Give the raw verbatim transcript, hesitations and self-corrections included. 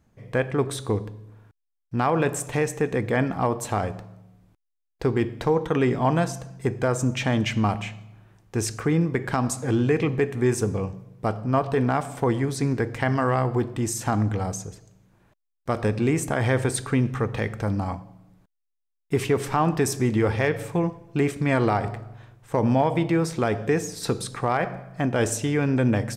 That looks good. Now let's test it again outside. To be totally honest, it doesn't change much. The screen becomes a little bit visible, but not enough for using the camera with these sunglasses. But at least I have a screen protector now. If you found this video helpful, leave me a like. For more videos like this, subscribe, and I see you in the next one.